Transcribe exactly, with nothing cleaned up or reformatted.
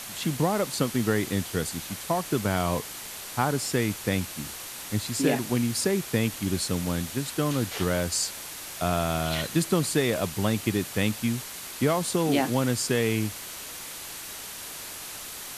she brought up something very interesting. She talked about how to say thank you. And she said, Yeah. when you say thank you to someone, just don't address, uh, just don't say a blanketed thank you. You also Yeah. want to say,